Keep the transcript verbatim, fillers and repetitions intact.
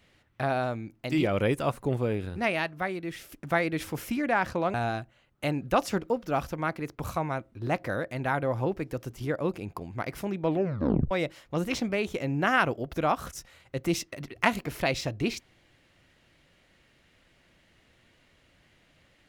Um, en die, die jouw reet af kon vegen. Nou ja, waar je dus, waar je dus voor vier dagen lang... Uh, en dat soort opdrachten maken dit programma lekker. En daardoor hoop ik dat het hier ook in komt. Maar ik vond die ballon mooi. Want het is een beetje een nare opdracht. Het is, het is eigenlijk een vrij sadist.